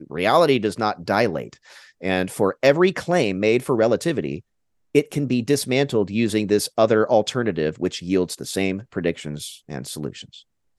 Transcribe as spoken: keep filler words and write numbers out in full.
reality does not dilate. And for every claim made for relativity, it can be dismantled using this other alternative, which yields the same predictions and solutions.